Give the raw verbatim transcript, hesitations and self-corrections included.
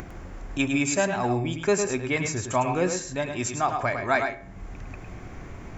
If we send our weakest against the strongest, then it's not quite right.